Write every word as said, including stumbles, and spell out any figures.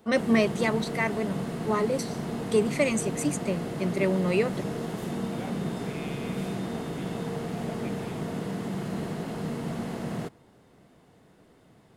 Me metí a buscar, bueno, ¿cuál es, qué diferencia existe entre uno y otro? Claro, sí, sí, totalmente.